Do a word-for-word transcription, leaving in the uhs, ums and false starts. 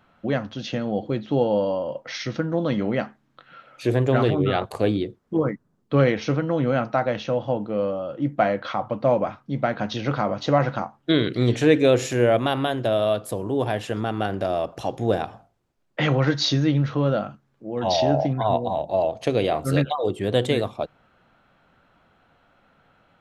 无氧之前我会做十分钟的有氧，十分钟然后呢，的有氧可以。对对，十分钟有氧大概消耗个一百卡不到吧，一百卡几十卡吧，七八十卡。嗯，你这个是慢慢的走路还是慢慢的跑步呀？哎，我是骑自行车的，我是骑着自哦哦行车，哦哦，这个样子，就是那个那我觉得这个对好。